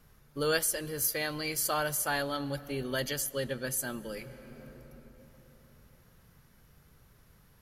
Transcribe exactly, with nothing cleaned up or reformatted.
Lewis and his family sought asylum with the Legislative Assembly.